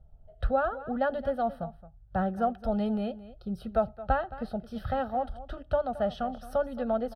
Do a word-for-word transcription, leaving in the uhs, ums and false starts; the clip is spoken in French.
Toi ou l'un de tes enfants. Par exemple, ton aîné qui ne supporte pas que son petit frère rentre tout le temps dans sa chambre sans lui demander